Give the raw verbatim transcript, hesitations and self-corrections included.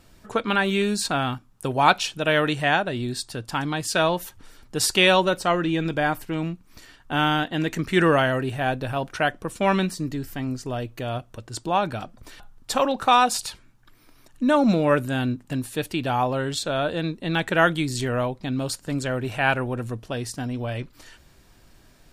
Equipment I use, uh, the watch that I already had, I used to time myself, the scale that's already in the bathroom, uh, and the computer I already had to help track performance and do things like uh, put this blog up. Total cost, no more than, than fifty dollars, uh, and, and I could argue zero, and most of the things I already had or would have replaced anyway.